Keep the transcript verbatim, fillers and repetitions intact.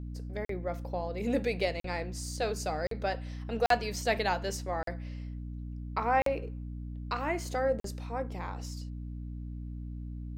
very rough quality in the beginning. I'm so sorry, but I'm glad that you've stuck it out this far. I I started this podcast